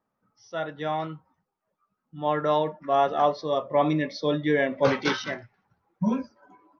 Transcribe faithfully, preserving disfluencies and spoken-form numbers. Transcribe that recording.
Sir John Mordaunt was also a prominent soldier and politician.